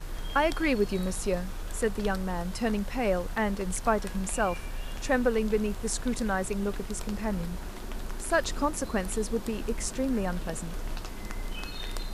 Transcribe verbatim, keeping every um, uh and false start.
I agree with you, monsieur, said the young man, turning pale and, in spite of himself, trembling beneath the scrutinizing look of his companion. Such consequences would be extremely unpleasant.